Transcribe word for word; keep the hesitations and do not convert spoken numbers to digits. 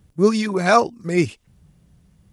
Will you help me?